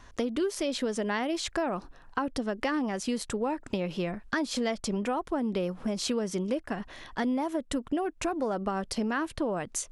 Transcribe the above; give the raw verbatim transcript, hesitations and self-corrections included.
They do say she was an Irish girl out of a gang as used to work near here, and she let him drop one day when she was in liquor and never took no trouble about him afterwards.